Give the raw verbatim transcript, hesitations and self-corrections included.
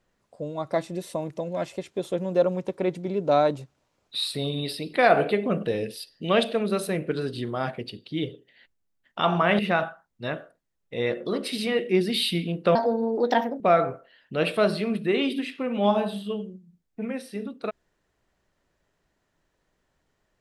com a caixa de som. Então, eu acho que as pessoas não deram muita credibilidade. Sim, sim. Cara, o que acontece? Nós temos essa empresa de marketing aqui há mais já, né? É, antes de existir, então, o, o tráfego pago. Nós fazíamos desde os primórdios o comecinho do tráfego.